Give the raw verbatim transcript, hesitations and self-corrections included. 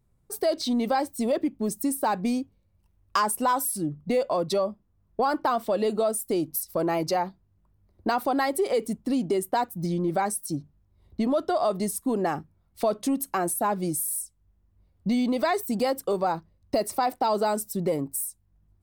State University wey people still sabi as LASU dey Ojo, one town for Lagos State for Naija. Na for nineteen eighty-three dey start the university. The motto of the school na for truth and service. The university get over thirty-five thousand students.